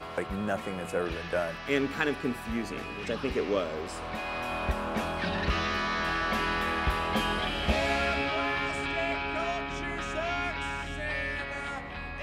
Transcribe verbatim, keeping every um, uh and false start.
like nothing that's ever been done. And kind of confusing, which I think it was.